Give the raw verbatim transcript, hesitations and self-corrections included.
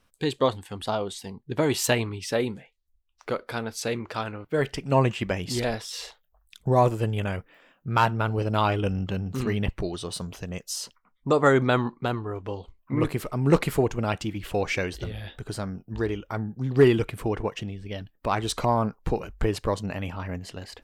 Pierce Brosnan films, I always think they're very samey, samey. Got kind of same kind of... Very technology-based. Yes. Rather than, you know, Madman with an Island and Three mm. Nipples or something. It's... Not very mem- memorable. I'm looking for, I'm looking forward to when I T V four shows them yeah. because I'm really I'm really looking forward to watching these again. But I just can't put Pierce Brosnan any higher in this list.